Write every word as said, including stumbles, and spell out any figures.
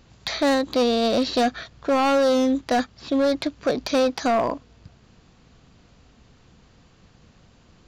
Teddy is drawing the sweet potato.